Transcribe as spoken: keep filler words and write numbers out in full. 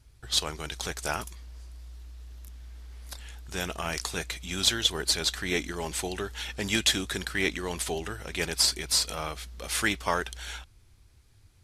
So I'm going to click that. Then I click Users, where it says create your own folder, and you too can create your own folder. Again, it's it's uh, a free part